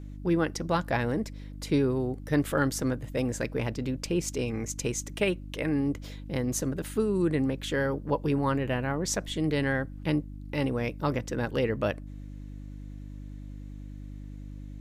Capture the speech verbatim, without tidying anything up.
We went to Block Island to confirm some of the things, like we had to do tastings, taste the cake and and some of the food and make sure what we wanted at our reception dinner. And anyway, I'll get to that later, but